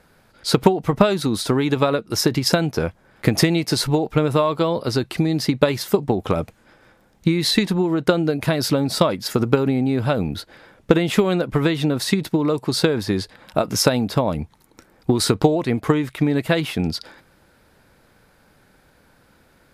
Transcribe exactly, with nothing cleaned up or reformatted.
Support proposals to redevelop the city centre. Continue to support Plymouth Argyle as a community-based football club. Use suitable redundant council-owned sites for the building of new homes, but ensuring that provision of suitable local services at the same time. Will support improved communications